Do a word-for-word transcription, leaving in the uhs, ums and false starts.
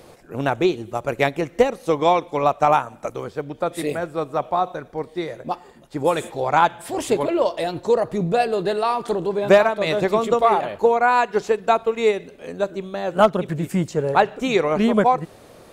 una belva, perché anche il terzo gol con l'Atalanta, dove si è buttato sì. in mezzo a Zapata e il portiere, ma ci vuole coraggio. Forse vuole... quello è ancora più bello dell'altro, dove è veramente, secondo me, coraggio, si è dato lì, è andato in mezzo. L'altro è più difficile. Al tiro, la sua forza...